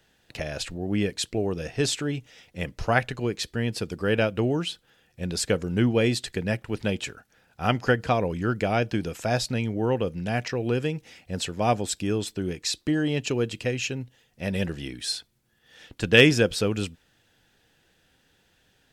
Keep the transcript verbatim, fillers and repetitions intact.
podcast, where we explore the history and practical experience of the great outdoors and discover new ways to connect with nature. I'm Craig Cottle, your guide through the fascinating world of natural living and survival skills through experiential education and interviews. Today's episode is